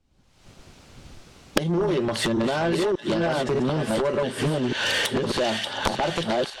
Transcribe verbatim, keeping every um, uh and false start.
Es muy emocional y aparte es muy fuerte. O sea, aparte